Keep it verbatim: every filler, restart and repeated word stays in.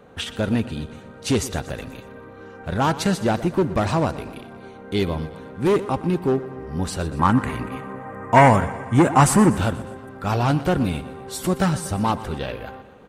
करने की चेष्टा करेंगे, राक्षस जाति को बढ़ावा देंगे एवं वे अपने को मुसलमान कहेंगे और ये असुर धर्म कालांतर में स्वतः समाप्त हो जाएगा।